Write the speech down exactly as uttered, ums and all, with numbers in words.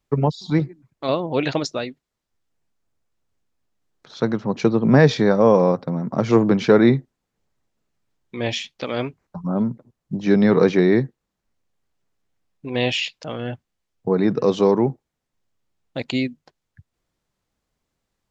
مصري اه قول لي خمس لعيبه. بتسجل في ماتشات غ- ماشي، اه اه تمام. اشرف بن شرقي. ماشي تمام. تمام. جونيور اجاييه. ماشي تمام. وليد ازارو. اكيد.